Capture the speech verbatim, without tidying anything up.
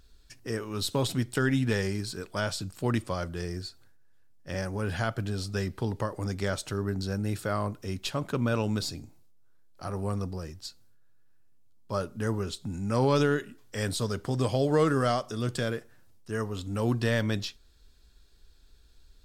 It was supposed to be thirty days. It lasted forty-five days. And what had happened is they pulled apart one of the gas turbines and they found a chunk of metal missing out of one of the blades. But there was no other. And so they pulled the whole rotor out. They looked at it. There was no damage.